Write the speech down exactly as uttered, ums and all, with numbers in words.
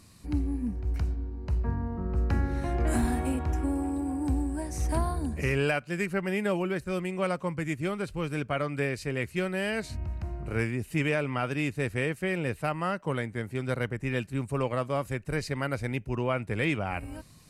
El Athletic femenino vuelve este domingo a la competición después del parón de selecciones. Recibe al Madrid F F en Lezama con la intención de repetir el triunfo logrado hace tres semanas en Ipurúa ante el Eibar.